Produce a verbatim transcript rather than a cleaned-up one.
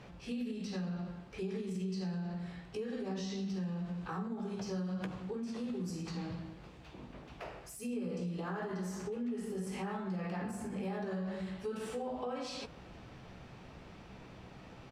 Hivite, Perisite, Girgashite, Amorite und Jebusite. Siehe, die Lade des Bundes des Herrn der ganzen Erde wird vor euch